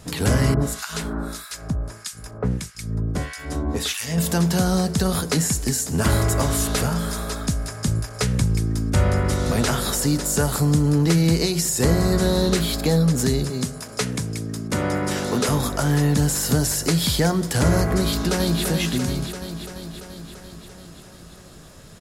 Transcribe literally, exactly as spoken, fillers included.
Kleines A. Es schläft am Tag, doch ist es nachts oft wach. Mein Ach sieht Sachen, die ich selber nicht gern sehe. Und auch all das, was ich am Tag nicht gleich verstehe.